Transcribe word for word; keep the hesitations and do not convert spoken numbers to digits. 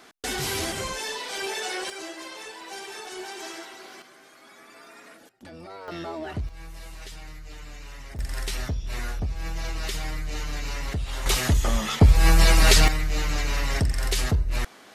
The lawnmower.